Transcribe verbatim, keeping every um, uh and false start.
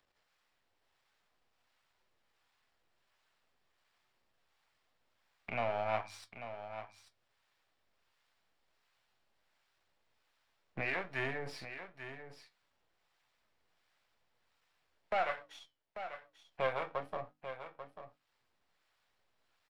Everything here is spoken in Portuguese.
Nossa, nossa. Meu Deus, meu Deus. Para, para. Aham, pode falar. Aham, pode falar.